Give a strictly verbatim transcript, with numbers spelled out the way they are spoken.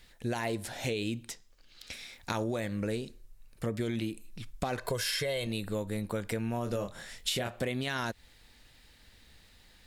Live Aid a Wembley, proprio lì, il palcoscenico che in qualche modo ci ha premiato.